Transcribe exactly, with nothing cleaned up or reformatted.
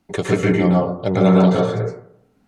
cyffredinol yn yr amgylchedd.